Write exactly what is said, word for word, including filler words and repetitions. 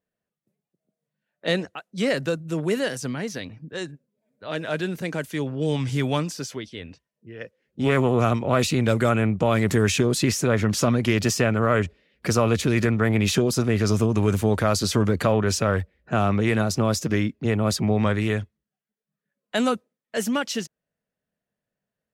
And uh, yeah, the, the weather is amazing. It, I, I didn't think I'd feel warm here once this weekend. Yeah. Yeah, well, um, I actually ended up going and buying a pair of shorts yesterday from Summit Gear just down the road because I literally didn't bring any shorts with me because I thought the weather forecast was sort of a bit colder. So, um, but, you know, it's nice to be, yeah, nice and warm over here. And look, as much as